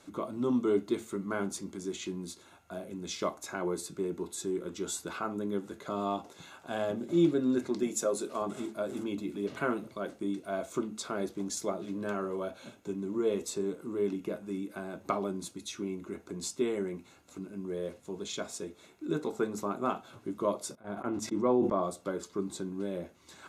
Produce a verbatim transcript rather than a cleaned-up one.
We've got a number of different mounting positions uh, in the shock towers to be able to adjust the handling of the car. Um, even little details that aren't uh, immediately apparent, like the uh, front tyres being slightly narrower than the rear, to really get the uh, balance between grip and steering, front and rear, for the chassis. Little things like that. We've got uh, anti-roll bars, both front and rear.